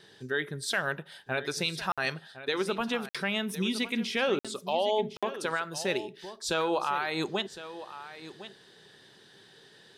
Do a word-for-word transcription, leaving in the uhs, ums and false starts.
and very concerned. And at the same time, there was a bunch of trans music and shows all booked around the city. So I went. So I went.